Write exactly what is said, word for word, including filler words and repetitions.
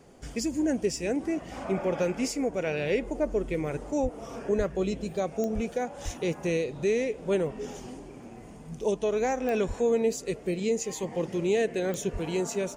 Eso fue un antecedente importantísimo para la época porque marcó una política pública este, de, bueno, otorgarle a los jóvenes experiencias, oportunidad de tener sus experiencias